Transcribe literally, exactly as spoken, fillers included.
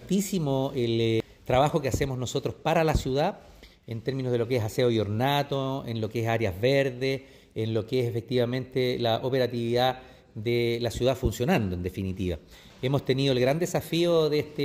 Muchísimo el eh, trabajo que hacemos nosotros para la ciudad en términos de lo que es aseo y ornato, en lo que es áreas verdes, en lo que es efectivamente la operatividad de la ciudad funcionando, en definitiva. Hemos tenido el gran desafío de este